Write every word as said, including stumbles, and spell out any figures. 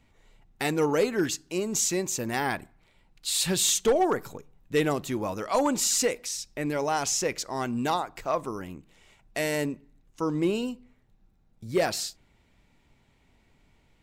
And the Raiders in Cincinnati, historically, they don't do well. They're oh and six in their last six on not covering. And for me, yes,